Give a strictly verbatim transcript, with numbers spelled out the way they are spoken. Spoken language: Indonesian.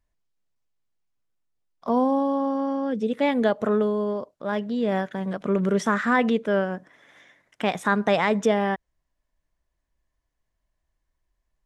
Oh, jadi kayak nggak perlu lagi ya, kayak nggak perlu berusaha gitu. Kayak santai aja.